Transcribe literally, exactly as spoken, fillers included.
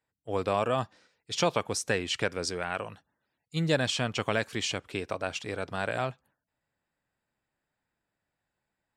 oldalra, és csatlakozz te is kedvező áron. Ingyenesen csak a legfrissebb két adást éred már el.